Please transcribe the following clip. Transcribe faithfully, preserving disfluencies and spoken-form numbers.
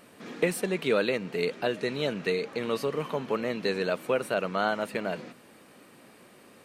Es el equivalente al teniente en los otros componentes de la Fuerza Armada Nacional.